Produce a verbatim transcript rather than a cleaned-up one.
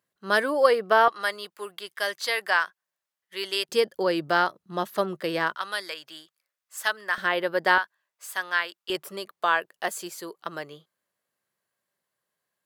ꯃꯔꯨꯑꯣꯏꯕ ꯃꯅꯤꯄꯨꯔꯒꯤ ꯀꯜꯆꯔꯒ ꯔꯤꯂꯦꯇꯦꯗ ꯑꯣꯏꯕ ꯃꯐꯝ ꯀꯌꯥ ꯑꯃ ꯂꯩꯔꯤ, ꯁꯝꯅ ꯍꯥꯏꯔꯕꯗ ꯁꯉꯥꯏ ꯏꯊꯅꯤꯛ ꯄꯥꯔꯛ ꯑꯁꯤꯁꯨ ꯑꯃꯅꯤ꯫